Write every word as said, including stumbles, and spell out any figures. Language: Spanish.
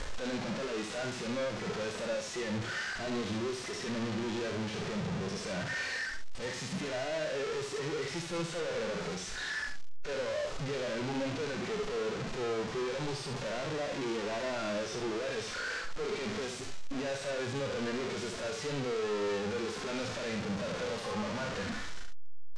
ten en cuenta la distancia, ¿no? Que puede estar a cien años luz, que cien años luz lleva mucho tiempo, pues, o sea, existirá, es, existe esta barrera, pues, pero llegará el momento en el que por, por, pudiéramos superarla y llegar a esos lugares, porque pues ya sabes, ¿no? También lo que se está haciendo de, de los planes para intentar terraformar Marte.